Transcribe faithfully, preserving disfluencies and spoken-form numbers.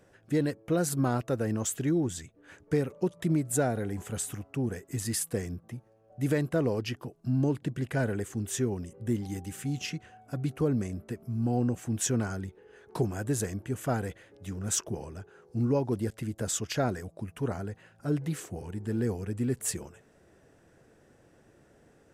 viene plasmata dai nostri usi. Per ottimizzare le infrastrutture esistenti, diventa logico moltiplicare le funzioni degli edifici abitualmente monofunzionali, come ad esempio fare di una scuola un luogo di attività sociale o culturale al di fuori delle ore di lezione.